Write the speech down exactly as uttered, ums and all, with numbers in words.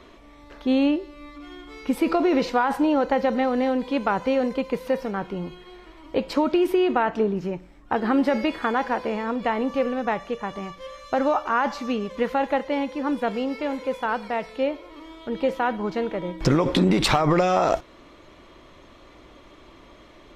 कि किसी को भी विश्वास नहीं होता जब मैं उन्हें उनकी बातें, उनके किस्से सुनाती हूँ। एक छोटी सी बात ले लीजिए, अगर हम जब भी खाना खाते हैं, हम डाइनिंग टेबल में बैठ के खाते हैं, पर वो आज भी प्रेफर करते हैं कि हम जमीन पे उनके साथ बैठ के उनके साथ भोजन करें। त्रिलोकचंद जी छाबड़ा